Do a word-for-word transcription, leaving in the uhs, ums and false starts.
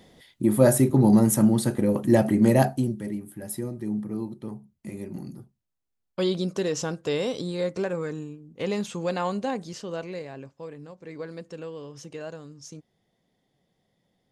Y fue así como Mansa Musa creó la primera hiperinflación de un producto en el mundo. Oye, qué interesante, ¿eh? Y eh, claro, él, él en su buena onda quiso darle a los pobres, ¿no? Pero igualmente luego se quedaron sin